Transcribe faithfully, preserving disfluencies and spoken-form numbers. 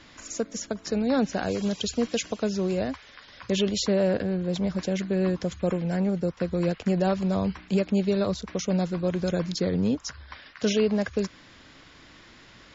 satysfakcjonujące, a jednocześnie też pokazuje, jeżeli się weźmie chociażby to w porównaniu do tego, jak niedawno, jak niewiele osób poszło na wybory do rad dzielnic, to że jednak to jest